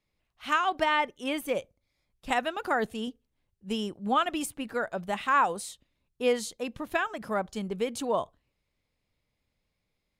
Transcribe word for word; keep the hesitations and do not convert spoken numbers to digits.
How bad is it? Kevin McCarthy, the wannabe Speaker of the House, is a profoundly corrupt individual.